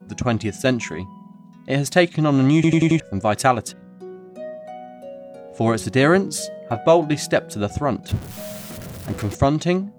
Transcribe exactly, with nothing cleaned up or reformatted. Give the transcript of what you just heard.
of the twentieth century, it has taken on a new youth and vitality. For its adherents have boldly stepped to the front, and confronting